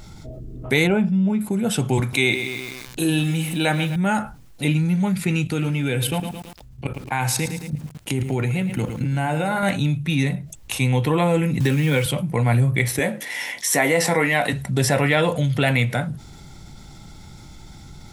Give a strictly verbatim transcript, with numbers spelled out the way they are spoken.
Pero es muy curioso porque el, mi- la misma, el mismo infinito del universo hace que, por ejemplo, nada impide que en otro lado del, uni- del universo, por más lejos que esté, se haya desarrollado, desarrollado un planeta